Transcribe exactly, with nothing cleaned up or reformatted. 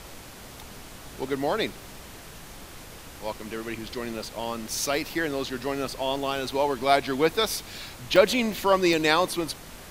Well, good morning. Welcome to everybody who's joining us on site here, and those who are joining us online as well. We're glad you're with us. Judging from the announcements